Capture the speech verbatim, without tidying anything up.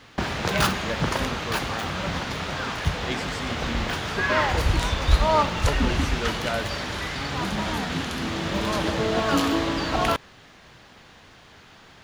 A C C team. Hopefully see those guys.